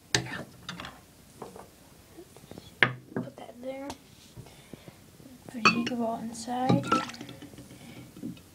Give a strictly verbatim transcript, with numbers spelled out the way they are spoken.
Put that there. Ready to go inside.